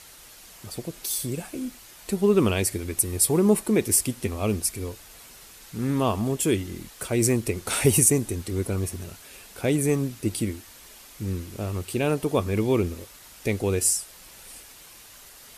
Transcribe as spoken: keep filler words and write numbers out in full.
まあ、そこ嫌いってほどでもないですけど、別にね、それも含めて好きっていうのはあるんですけど、まあもうちょい改善点、改善点って上から目線だな。改善できる。うん。あの、嫌いなとこはメルボルンの天候です。